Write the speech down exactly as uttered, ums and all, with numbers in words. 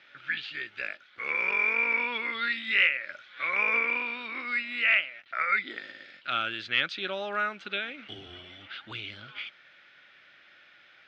Appreciate that. Oh, yeah. Oh, yeah. Oh, yeah. Uh, is Nancy at all around today? Oh, well...